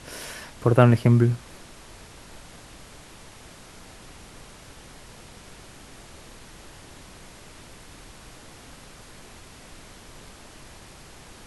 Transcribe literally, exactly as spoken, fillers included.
por dar un ejemplo.